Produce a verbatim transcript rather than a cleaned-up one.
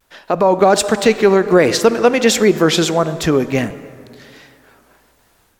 about God's particular grace. Let me, let me just read verses one and two again.